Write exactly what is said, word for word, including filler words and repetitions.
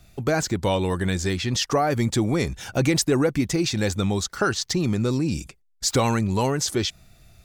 basketball organization striving to win against their reputation as the most cursed team in the league. Starring Lawrence Fishburne.